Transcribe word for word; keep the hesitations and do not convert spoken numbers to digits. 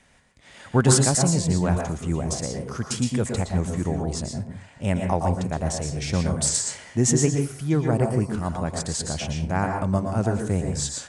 We're discussing his new left review essay, Critique of Techno-Feudal Reason, and I'll link to that essay in the show notes. This is a theoretically complex discussion that, among other things,